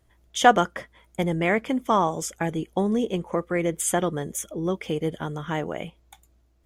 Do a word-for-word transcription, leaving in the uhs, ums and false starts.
Chubbuck and American Falls are the only incorporated settlements located on the highway.